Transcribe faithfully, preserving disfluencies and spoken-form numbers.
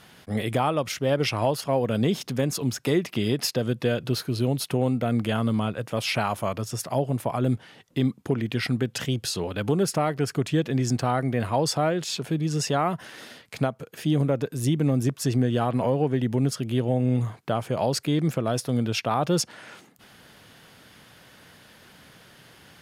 Egal ob schwäbische Hausfrau oder nicht, wenn es ums Geld geht, da wird der Diskussionston dann gerne mal etwas schärfer. Das ist auch und vor allem im politischen Betrieb so. Der Bundestag diskutiert in diesen Tagen den Haushalt für dieses Jahr. Knapp vierhundertsiebenundsiebzig Milliarden Euro will die Bundesregierung dafür ausgeben, für Leistungen des Staates.